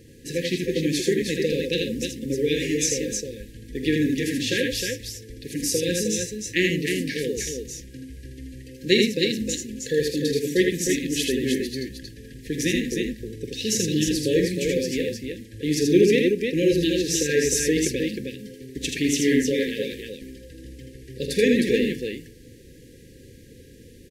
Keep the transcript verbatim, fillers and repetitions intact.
I've actually put the most frequently dialed buttons on the right-hand side. They've given them different shapes, different sizes, and different colours. These buttons correspond to the frequency in which they're used. For example, the plus and minus volume controls here are used a little bit, but not as much as, say, the speaker button, which appears here in bright yellow. Alternatively,